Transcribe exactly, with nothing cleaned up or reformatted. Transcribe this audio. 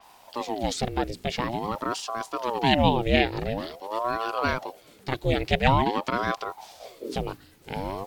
Non sermati speciali eh, nuovi, eh, arrivano, per cui anche abbiamo insomma eh,